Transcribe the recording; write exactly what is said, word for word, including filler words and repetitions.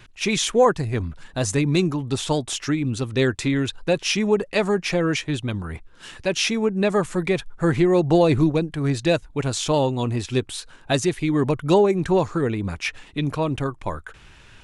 She swore to him, as they mingled the salt streams of their tears, that she would ever cherish his memory, that she would never forget her hero boy who went to his death with a song on his lips, as if he were but going to a hurley match in Clontarf Park.